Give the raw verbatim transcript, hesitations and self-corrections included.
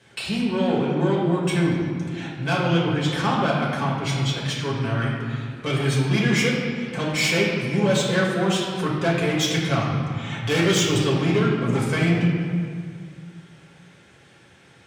Key role in World War Two. Not only were his combat accomplishments extraordinary, but his leadership helped shape the U S Air Force for decades to come. Davis was the leader of the famed